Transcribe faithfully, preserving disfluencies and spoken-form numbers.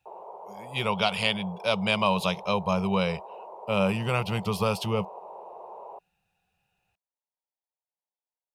you know, got handed a memo. It was like, oh, by the way, uh, you're going to have to make those last two up.